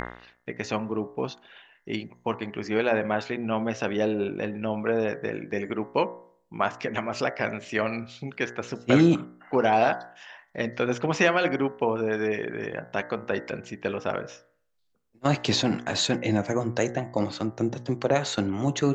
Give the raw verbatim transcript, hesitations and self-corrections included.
de que son grupos, y porque inclusive la de Mashley no me sabía el, el nombre de- del, del grupo, más que nada más la canción que está súper Sí, curada. Entonces, ¿cómo se llama el grupo de, de, de Attack on Titan, si te lo sabes? no, es que son, son en Attack on Titan, como son tantas temporadas, son muchos